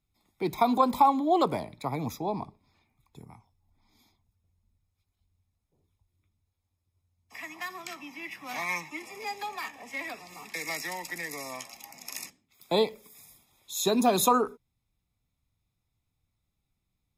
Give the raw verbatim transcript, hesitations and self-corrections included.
被贪官贪污了呗，这还用说吗？对吧？看您刚从六必居出来，嗯、您今天都买了些什么呢？这辣椒跟那个，哎，咸菜丝儿。